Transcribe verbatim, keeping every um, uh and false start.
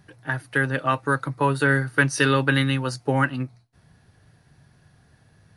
After the opera composer Vincenzo Bellini was born in